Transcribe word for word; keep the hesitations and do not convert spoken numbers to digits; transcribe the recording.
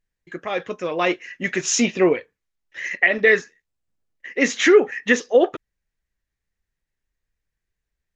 you could probably put to the light, you could see through it. And there's, it's true. Just open